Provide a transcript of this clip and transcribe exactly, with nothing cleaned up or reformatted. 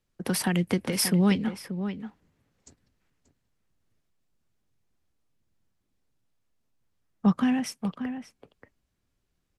とされててすごいな。わからせていく。